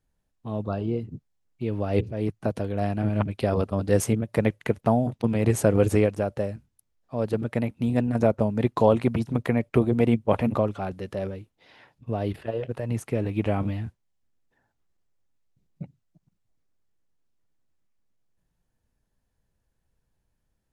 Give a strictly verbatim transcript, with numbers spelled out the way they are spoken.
और भाई ये ये वाईफाई इतना तगड़ा है ना मेरा, मैं क्या बताऊँ। जैसे ही मैं कनेक्ट करता हूँ तो मेरे सर्वर से ही हट जाता है। और जब मैं कनेक्ट नहीं करना चाहता हूँ, मेरी कॉल के बीच में कनेक्ट होकर मेरी इंपॉर्टेंट कॉल काट देता है भाई। वाईफाई पता नहीं, इसके अलग ही ड्रामे हैं।